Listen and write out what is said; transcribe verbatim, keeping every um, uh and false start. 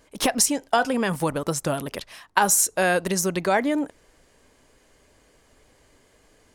Ik ga het misschien uitleggen met een voorbeeld, dat is duidelijker. Als, uh, er is door The Guardian